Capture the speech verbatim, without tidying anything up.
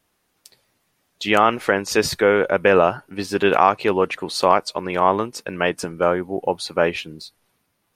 Gianfrancesco Abela visited archaeological sites on the islands and made some valuable observations.